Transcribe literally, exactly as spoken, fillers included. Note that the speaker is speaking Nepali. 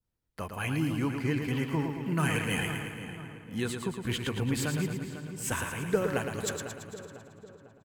तपाईले यो खेल खेलेको नहेर्ने होइन। यसको पृष्ठभूमि सङ्गीत साह्रै डरलाग्दो छ।